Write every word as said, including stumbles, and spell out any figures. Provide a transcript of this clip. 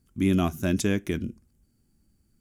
being authentic and